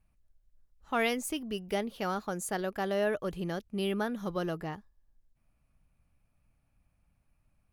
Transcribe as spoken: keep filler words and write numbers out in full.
forensic বিজ্ঞান সেৱা সঞ্চালকালয়ৰ অধীনত নিৰ্মাণ হব লগা